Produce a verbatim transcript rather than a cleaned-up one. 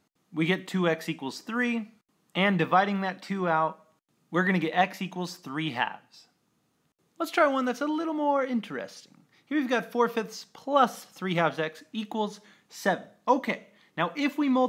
we get two x equals three, and dividing that two out, we're going to get x equals three halves. Let's try one that's a little more interesting. Here we've got four fifths plus three halves x equals seven. Okay, now if we multiply